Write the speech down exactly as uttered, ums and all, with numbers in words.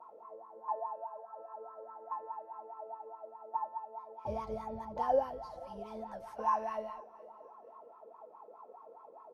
Head in the dollars, feet in the fire.